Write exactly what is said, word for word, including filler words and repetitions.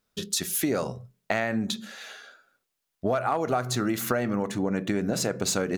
to feel. And what I would like to reframe and what we want to do in this episode